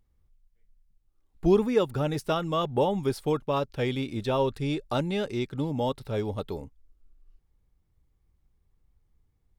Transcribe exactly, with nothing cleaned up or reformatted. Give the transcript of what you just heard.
પૂર્વી અફઘાનિસ્તાનમાં બોમ્બ વિસ્ફોટ બાદ થયેલી ઈજાઓથી અન્ય એકનું મોત થયું હતું.